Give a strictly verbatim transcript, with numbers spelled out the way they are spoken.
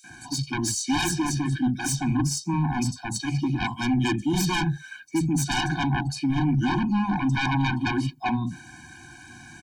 Also ich glaube, sehr, sehr, sehr viel besser nutzen und tatsächlich auch, wenn wir diese, diesen Zeitraum optimieren würden, und da haben wir, glaube ich, am